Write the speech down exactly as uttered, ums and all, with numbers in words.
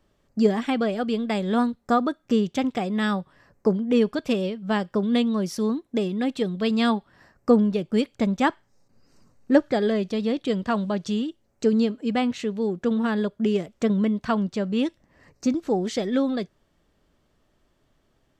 Giữa hai bờ eo biển Đài Loan có bất kỳ tranh cãi nào cũng đều có thể và cũng nên ngồi xuống để nói chuyện với nhau, cùng giải quyết tranh chấp. Lúc trả lời cho giới truyền thông báo chí, chủ nhiệm Ủy ban Sự vụ Trung Hoa Lục Địa Trần Minh Thông cho biết, chính phủ sẽ luôn là